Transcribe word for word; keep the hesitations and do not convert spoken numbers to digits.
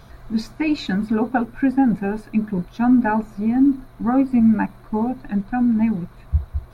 The station's local presenters include John Dalziel, Roisin McCourt and Tom Newitt.